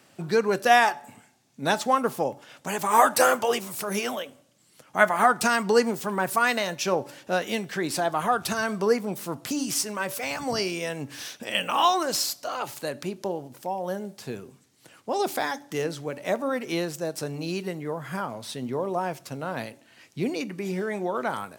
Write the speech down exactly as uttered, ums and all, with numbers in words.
I'm good with that, and that's wonderful. But I have a hard time believing for healing. Or I have a hard time believing for my financial uh, increase. I have a hard time believing for peace in my family and, and all this stuff that people fall into. Well, the fact is, whatever it is that's a need in your house, in your life tonight, you need to be hearing word on it.